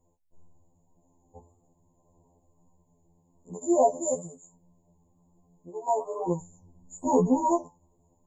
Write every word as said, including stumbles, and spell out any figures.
Что, дурак?